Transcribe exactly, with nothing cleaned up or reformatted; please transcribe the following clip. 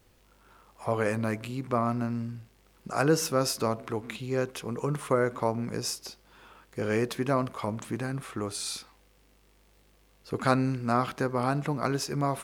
eure Energiebahnen, alles, was dort blockiert und unvollkommen ist, gerät wieder und kommt wieder in Fluss. So kann nach der Behandlung alles immer